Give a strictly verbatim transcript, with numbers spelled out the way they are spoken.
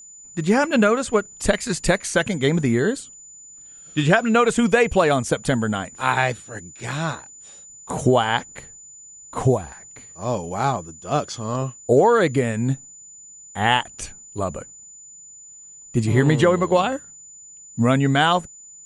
Did you happen to notice what Texas Tech's second game of the year is? Did you happen to notice who they play on September ninth? I forgot. Quack, quack. Oh, wow, the Ducks, huh? Oregon at Lubbock. Did you hear oh. me, Joey McGuire? Run your mouth.